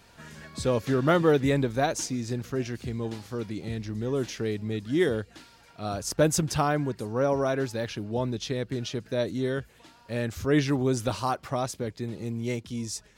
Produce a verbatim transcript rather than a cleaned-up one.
So if you remember at the end of that season, Frazier came over for the Andrew Miller trade mid-year, uh, spent some time with the Rail Riders. They actually won the championship that year, and Frazier was the hot prospect in, in Yankees